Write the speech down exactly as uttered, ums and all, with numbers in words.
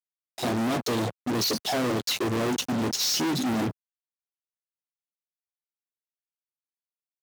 Her mother was a poet who wrote on the pseudonym